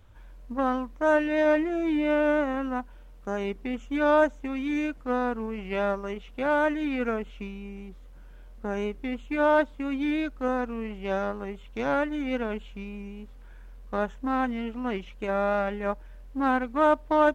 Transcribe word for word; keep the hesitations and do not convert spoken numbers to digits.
Baltalėlėjėlė, kaip išjosiu į karuželą, iškelį rašys. Kaip išjosiu į karuželą, iškelį rašys. Kas man iš laiškelio margo po